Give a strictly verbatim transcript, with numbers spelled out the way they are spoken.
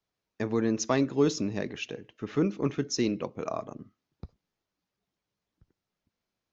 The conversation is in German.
Er wurde in zwei Größen hergestellt, für fünf und für zehn Doppeladern.